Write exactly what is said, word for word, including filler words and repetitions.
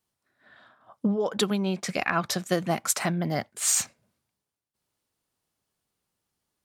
What do we need to get out of the next ten minutes?